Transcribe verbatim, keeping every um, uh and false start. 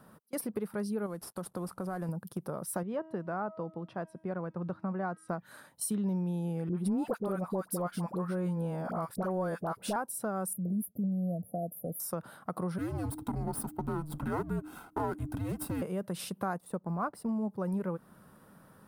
Если перефразировать то, что вы сказали, на какие-то советы, да, то, получается, первое — это вдохновляться сильными людьми, которые находятся в вашем окружении. Второе — это общаться с близкими, общаться с окружением, с которым у вас совпадают взгляды. И третье — это считать все по максимуму, планировать